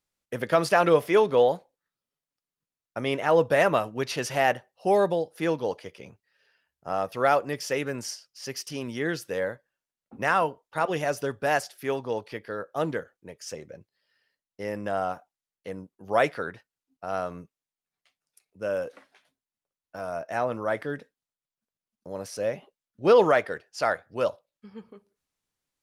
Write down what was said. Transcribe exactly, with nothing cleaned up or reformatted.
if it comes down to a field goal, I mean, Alabama, which has had horrible field goal kicking uh, throughout Nick Saban's sixteen years there, now probably has their best field goal kicker under Nick Saban in uh, in Reichard, um, the uh, Alan Reichard. I want to say Will Reichard. Sorry, Will.